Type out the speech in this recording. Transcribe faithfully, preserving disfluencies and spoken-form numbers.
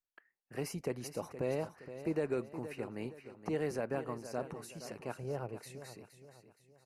Récitaliste hors pair, pédagogue confirmée, Teresa Berganza poursuit sa carrière avec succès.